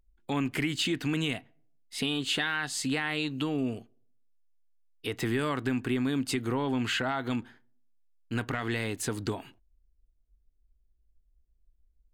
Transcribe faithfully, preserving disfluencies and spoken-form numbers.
Он кричит мне: «Сейчас я иду!» и твердым прямым тигровым шагом направляется в дом.